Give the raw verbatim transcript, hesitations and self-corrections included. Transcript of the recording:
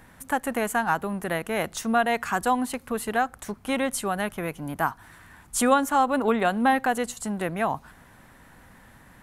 스타트 대상 아동들에게 주말에 가정식 도시락 두 끼를 지원할 계획입니다. 지원 사업은 올 연말까지 추진되며